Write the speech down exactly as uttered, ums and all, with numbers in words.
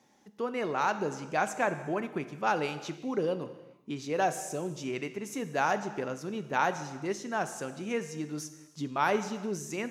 de toneladas de gás carbônico equivalente por ano e geração de eletricidade pelas unidades de destinação de resíduos de mais de duzentos